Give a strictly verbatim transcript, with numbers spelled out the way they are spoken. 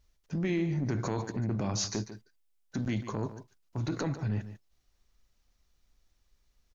To be the cock in the basket, to be cock of the company.